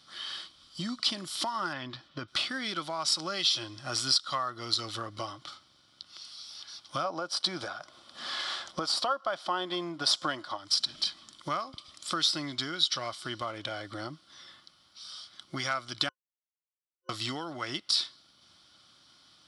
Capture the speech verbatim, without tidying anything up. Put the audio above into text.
you can find the period of oscillation as this car goes over a bump. Well, let's do that. Let's start by finding the spring constant. Well, first thing to do is draw a free body diagram. We have the down of your weight